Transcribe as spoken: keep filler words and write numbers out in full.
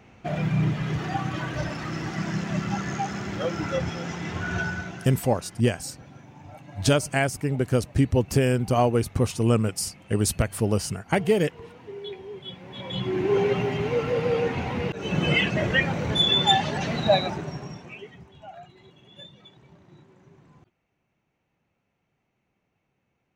Enforced, yes. Just asking because people tend to always push the limits. A respectful listener. I get it.